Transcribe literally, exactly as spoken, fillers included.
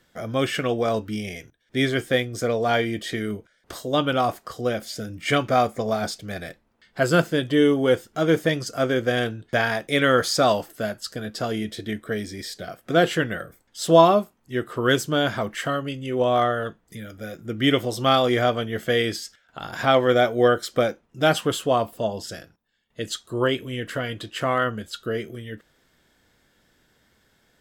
emotional well-being. These are things that allow you to plummet off cliffs and jump out the last minute. Has nothing to do with other things other than that inner self that's going to tell you to do crazy stuff. But that's your nerve. Suave, your charisma, how charming you are, you know, the, the beautiful smile you have on your face, uh, however that works, but that's where suave falls in. It's great when you're trying to charm. It's great when you're...